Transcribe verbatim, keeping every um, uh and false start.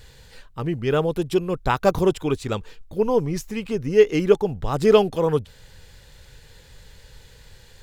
আমি মেরামতের জন্য টাকা খরচ করেছিলাম, কোনও মিস্ত্রিকে দিয়ে এইরকম বাজে রং করানোর জন্য!